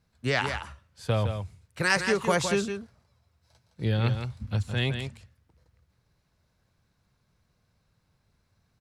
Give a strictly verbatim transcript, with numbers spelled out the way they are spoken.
Yeah. yeah. So, so, can I ask, can you, I ask a you a question? Yeah, yeah I think. I think.